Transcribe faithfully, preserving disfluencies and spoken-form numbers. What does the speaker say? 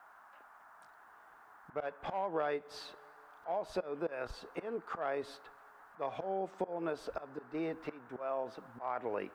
But Paul writes also this, in Christ, the whole fullness of the deity dwells bodily.